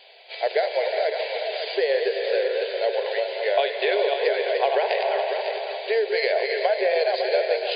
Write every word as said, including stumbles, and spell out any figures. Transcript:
I've got one. I've said that I want to read you guys. Oh, you do? Yeah, all right. Dear Big Al, my dad is nothing